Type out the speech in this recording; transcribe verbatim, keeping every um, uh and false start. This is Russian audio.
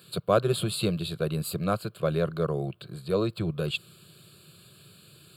по адресу семьдесят один семнадцать Валерго Роуд. Сделайте удачно.